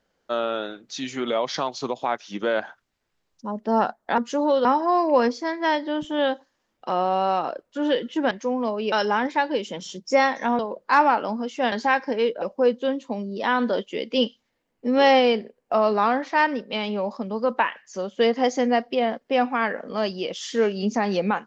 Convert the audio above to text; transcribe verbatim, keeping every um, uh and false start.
嗯，继续聊上次的话题呗。好的，然后之后，然后我现在就是，呃，就是剧本钟楼也，呃，狼人杀可以选时间，然后阿瓦隆和血人杀可以呃会遵从一样的决定，因对，为呃狼人杀里面有很多个板子，所以它现在变变化人了，也是影响也蛮